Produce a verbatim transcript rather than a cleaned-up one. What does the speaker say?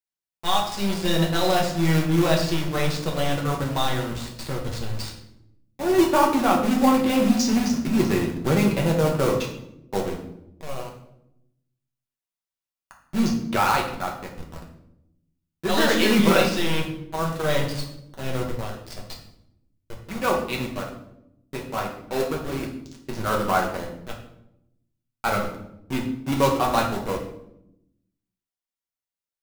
Off-season L S U U S C race to land Urban Meyer's services. What are you talking about? He won a game. He's, he's, he is a winning N F L coach. Colby. Uh, He's guy cannot get the money. Is there anybody? U S C, Mark Grace, and Urban Meyer. You know anybody that, like, openly is an Urban Meyer fan? No. I don't know. He's the most unlikable coach.